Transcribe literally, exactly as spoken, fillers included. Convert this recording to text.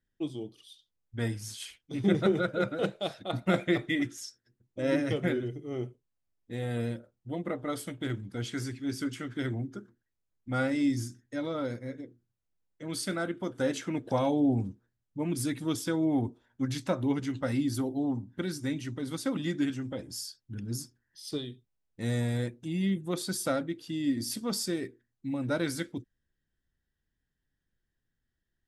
Os outros. Based. Mas, Brincadeira. é, Ah, é, vamos para a próxima pergunta. Acho que essa aqui vai ser a última pergunta, mas ela é, é um cenário hipotético no qual, vamos dizer que você é o, o ditador de um país ou, ou o presidente de um país, você é o líder de um país, beleza? sei. É, e você sabe que se você mandar executar